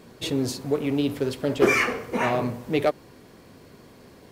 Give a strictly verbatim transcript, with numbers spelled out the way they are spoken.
What you need for this printer, um, make up